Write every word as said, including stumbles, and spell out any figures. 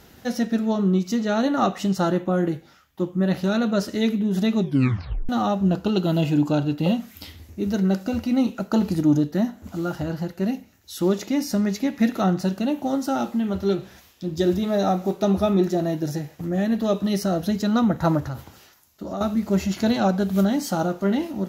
ऐसे फिर वो नीचे जा रहे ना ऑप्शन सारे पढ़ रहे, तो मेरा ख्याल है बस एक दूसरे को ना आप नकल लगाना शुरू कर देते हैं। इधर नकल की नहीं अक्ल की ज़रूरत है। अल्लाह खैर खैर करे, सोच के समझ के फिर आंसर करें। कौन सा आपने मतलब जल्दी में आपको तमगा मिल जाना है इधर से, मैंने तो अपने हिसाब से ही चलना मठा मठा। तो आप भी कोशिश करें, आदत बनाएं, सारा पढ़ें और